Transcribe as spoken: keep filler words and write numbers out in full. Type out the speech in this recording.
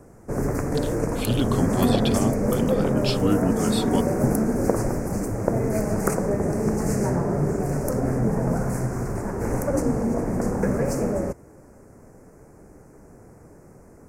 Viele Komposita beinhalten Schulden als Motten.